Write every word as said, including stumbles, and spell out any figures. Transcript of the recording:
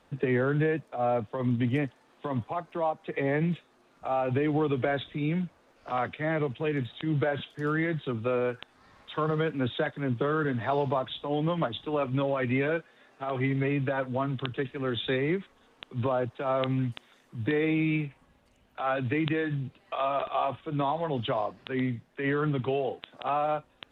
They earned it uh, from begin from puck drop to end. Uh, they were the best team. Uh, Canada played its two best periods of the tournament in the second and third, and Hellebuyck stole them. I still have no idea how he made that one particular save, but um, they uh, they did uh, a phenomenal job. They they earned the gold. Uh,